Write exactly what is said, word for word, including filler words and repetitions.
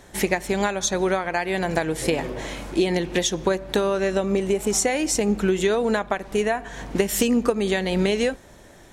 a los seguros agrarios en Andalucía, y en el presupuesto de dos mil dieciséis se incluyó una partida de cinco millones y medio.